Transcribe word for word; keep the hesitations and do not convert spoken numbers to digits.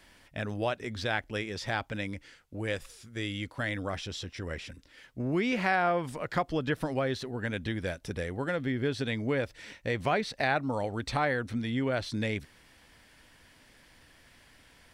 and what exactly is happening with the Ukraine-Russia situation. We have a couple of different ways that we're going to do that today. We're going to be visiting with a vice admiral retired from the U S Navy.